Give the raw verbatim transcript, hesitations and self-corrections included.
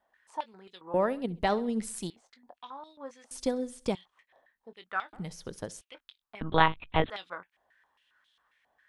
Suddenly the roaring and bellowing ceased, and all was as still as death, for the darkness was as thick and black as ever.